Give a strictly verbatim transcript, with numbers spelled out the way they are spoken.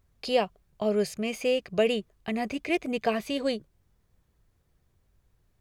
किया और उसमें से एक बड़ी, अनधिकृत निकासी हुई।